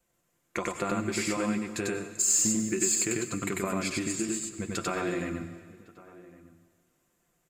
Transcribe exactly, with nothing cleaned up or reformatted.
Doch dann beschleunigte Seabiscuit und gewann schließlich mit drei Längen.